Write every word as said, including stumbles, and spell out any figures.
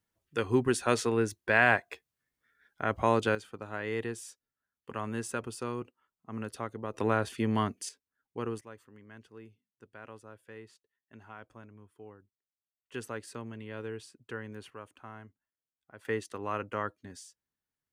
The Hoopers Hustle is back. I apologize for the hiatus, but on this episode, I'm going to talk about the last few months, what it was like for me mentally, the battles I faced, and how I plan to move forward. Just like so many others during this rough time, I faced a lot of darkness.